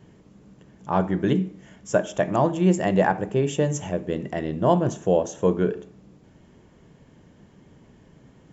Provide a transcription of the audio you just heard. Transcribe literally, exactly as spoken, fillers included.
Arguably, such technologies and their applications have been an enormous force for good.